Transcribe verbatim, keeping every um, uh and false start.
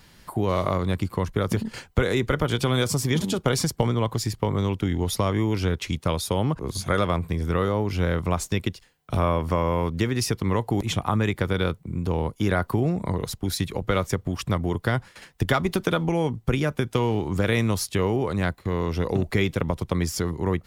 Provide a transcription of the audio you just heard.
a v nejakých konšpiráciách. Pre, prepáč, ja som si vieš čo presne spomenul, ako si spomenul tú Jugosláviu, že čítal som z relevantných zdrojov, že vlastne keď v deväťdesiatom roku išla Amerika teda do Iraku spustiť operácia Púštna búrka, tak aby to teda bolo prijaté tou verejnosťou nejak, že OK, treba to tam ísť urobiť